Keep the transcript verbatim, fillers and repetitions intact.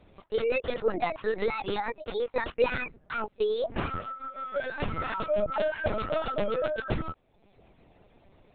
Die Mittelgründer zu Gladius ist auf Platz eins.